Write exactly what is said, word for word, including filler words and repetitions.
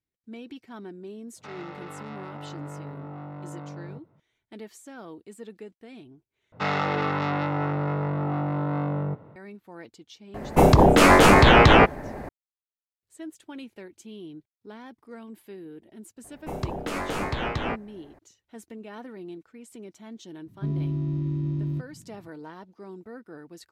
may become a mainstream consumer option soon. Is it true? And if so, is it a good thing? Preparing for it to change the Since twenty thirteen, lab-grown food, and specifically kosher meat, has been gathering increasing attention and funding. The first ever lab-grown burger was